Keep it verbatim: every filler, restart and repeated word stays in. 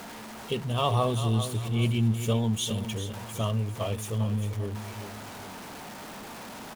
It now houses the Canadian Film Centre, founded by filmmaker